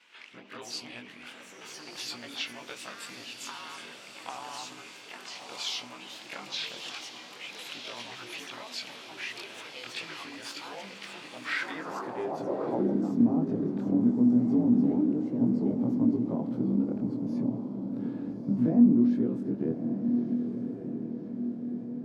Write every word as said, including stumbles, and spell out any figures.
mit Patienten. Das ist zumindest schon mal besser als nichts. Ähm, das ist schon mal nicht ganz schlecht. Es gibt auch noch eine vierte Option. Du telefonierst rum, um schweres Gerät zu bekommen. Smarte Elektronik und Sensoren so und so, was man so braucht für so eine Rettungsmission. Wenn du schweres Gerät